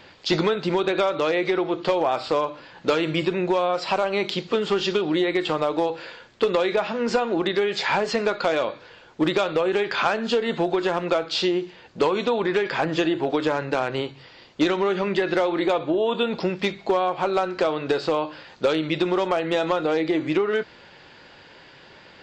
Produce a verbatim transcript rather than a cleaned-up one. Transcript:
지금은 디모데가 너에게로부터 와서 너희 믿음과 사랑의 기쁜 소식을 우리에게 전하고 또 너희가 항상 우리를 잘 생각하여 우리가 너희를 간절히 보고자 함같이 너희도 우리를 간절히 보고자 한다 하니 이러므로 형제들아 우리가 모든 궁핍과 환난 가운데서 너희 믿음으로 말미암아 너에게 위로를